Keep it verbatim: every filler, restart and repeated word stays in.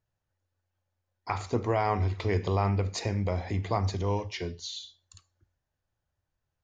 After Brown had cleared the land of timber, he planted orchards.